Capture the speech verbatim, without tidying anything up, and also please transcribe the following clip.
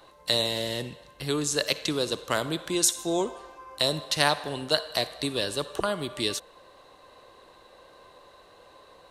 and here is the active as a primary P S four, and tap on the active as a primary P S four.